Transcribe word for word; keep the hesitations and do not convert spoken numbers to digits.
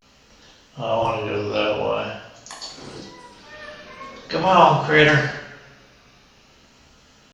I want to go that way. Come on, critter.